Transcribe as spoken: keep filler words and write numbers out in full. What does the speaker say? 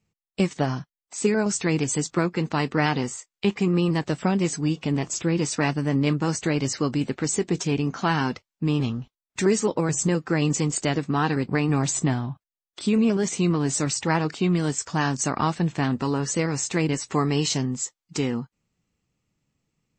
If the cirrostratus is broken fibratus, it can mean that the front is weak and that stratus rather than nimbostratus will be the precipitating cloud, meaning drizzle or snow grains instead of moderate rain or snow. Cumulus-humulus or stratocumulus clouds are often found below cirrostratus formations, due